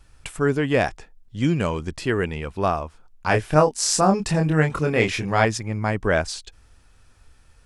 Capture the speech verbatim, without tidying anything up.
Further yet, you know the tyranny of love. I felt some tender inclination rising in my breast.